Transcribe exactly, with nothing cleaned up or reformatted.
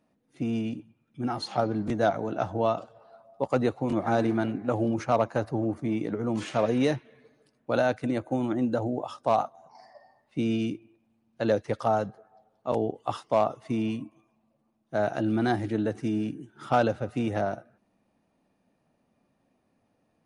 في من أصحاب البدع والأهواء، وقد يكون عالما له مشاركته في العلوم الشرعية، ولكن يكون عنده أخطاء في الاعتقاد أو أخطاء في المناهج التي خالف فيها